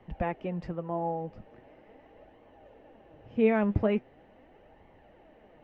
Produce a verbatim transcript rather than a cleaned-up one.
back into the mold. Here I'm placing